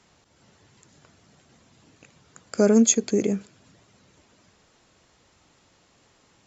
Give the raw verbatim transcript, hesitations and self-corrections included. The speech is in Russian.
карен четыре